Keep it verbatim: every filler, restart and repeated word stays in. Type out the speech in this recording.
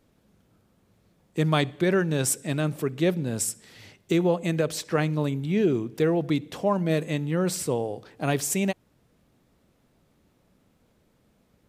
In my bitterness and unforgiveness, it will end up strangling you. There will be torment in your soul. And I've seen it.